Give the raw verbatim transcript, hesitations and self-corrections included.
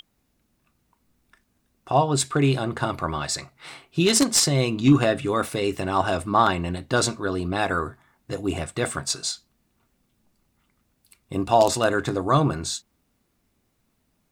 Paul is pretty uncompromising. He isn't saying you have your faith and I'll have mine, and it doesn't really matter that we have differences. In Paul's letter to the Romans,